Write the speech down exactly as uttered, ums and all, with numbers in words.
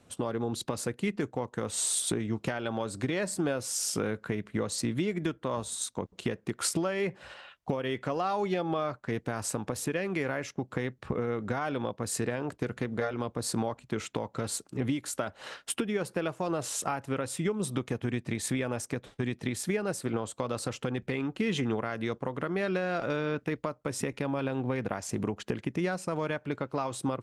nori mums pasakyti, kokios jų keliamos grėsmės, kaip jos įvykdytos, kokie tikslai, ko reikalaujama, kaip esam pasirengę ir aišku, kaip galima pasirengti ir kaip galima pasimokyti iš to, kas vyksta. Studijos telefonas atviras jums du keturi trys vienas keturi trys vienas, Vilniaus kodas aštuoni penki, žinių radijo programėlė taip pat pasiekiama lengvai, drąsiai brūkštelkite ją, savo repliką, klausimą ar